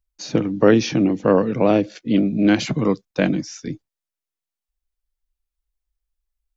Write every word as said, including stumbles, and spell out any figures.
Celebration of Our Life in Nashville, Tennessee.